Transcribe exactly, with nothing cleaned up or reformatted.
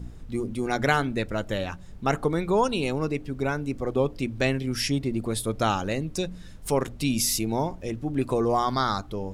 di, di una grande platea. Marco Mengoni è uno dei più grandi prodotti ben riusciti di questo talent, fortissimo, e il pubblico lo ha amato